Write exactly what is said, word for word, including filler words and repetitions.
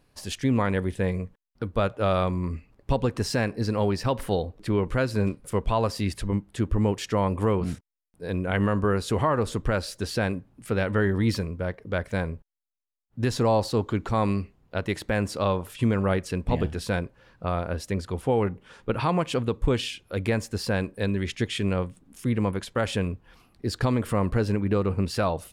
to streamline everything. But um, public dissent isn't always helpful to a president for policies to to promote strong growth. Mm. And I remember Suharto suppressed dissent for that very reason back back then. This also could come at the expense of human rights and public yeah. dissent uh, as things go forward. But how much of the push against dissent and the restriction of freedom of expression is coming from President Widodo himself